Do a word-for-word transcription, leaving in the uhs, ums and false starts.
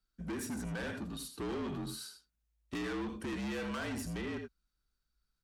desses métodos todos, eu teria mais medo